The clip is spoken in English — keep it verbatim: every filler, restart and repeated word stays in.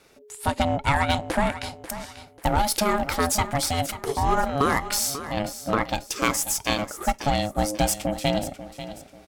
fucking arrogant prick. The Rosetown concept received poor marks in market tests and quickly was discontinued.